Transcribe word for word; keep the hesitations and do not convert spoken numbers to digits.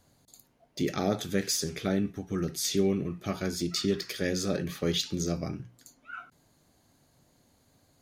Die Art wächst in kleinen Populationen und parasitiert Gräser in feuchten Savannen.